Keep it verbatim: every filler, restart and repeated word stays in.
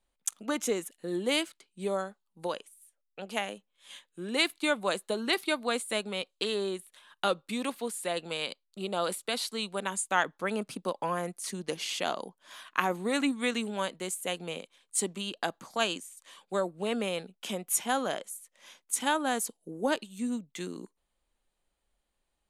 which is lift your voice, okay? Lift your voice. The lift your voice segment is a beautiful segment, you know, especially when I start bringing people on to the show. I really, really want this segment to be a place where women can tell us, tell us what you do